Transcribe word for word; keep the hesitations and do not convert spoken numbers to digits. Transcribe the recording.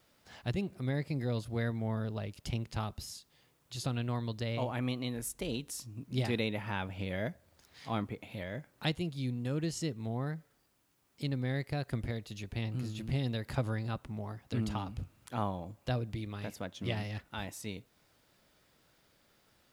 I think American girls wear more like tank tops just on a normal day. Oh, I mean in the States, yeah. do they have hair, armpit hair? I think you notice it more in America compared to Japan, because mm. Japan, they're covering up more their mm. top. Oh. That would be my... That's what you yeah, mean. Yeah, yeah. I see.